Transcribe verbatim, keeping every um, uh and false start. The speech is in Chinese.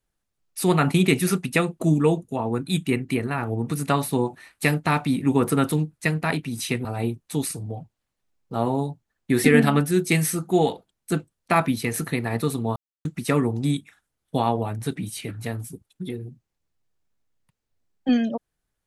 说难听一点，就是比较孤陋寡闻一点点啦。我们不知道说这样大笔，如果真的中这样大一笔钱拿来做什么，然后有些人他们嗯就是见识过这大笔钱是可以拿来做什么，就比较容易花完这笔钱这样子。我觉得，嗯。